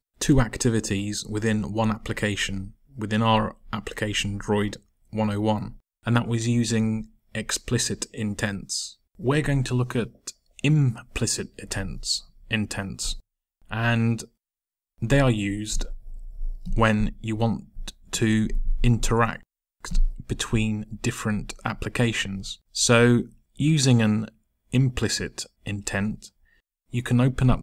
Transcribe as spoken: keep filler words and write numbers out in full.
two activities within one application, within our application Droid one oh one, and that was using explicit intents. We're going to look at implicit intents, intents, and they are used when you want to interact between different applications. So using an implicit intent, you can open up